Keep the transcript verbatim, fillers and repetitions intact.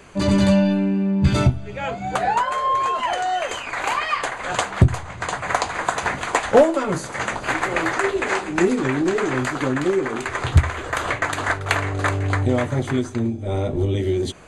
Almost. Nearly, nearly, we've gone nearly. Anyway, thanks for listening. Uh, we'll leave you with this.